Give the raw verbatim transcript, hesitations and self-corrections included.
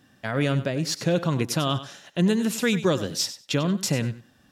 Gary on bass, Kirk on guitar, and then the three brothers, John, Tim,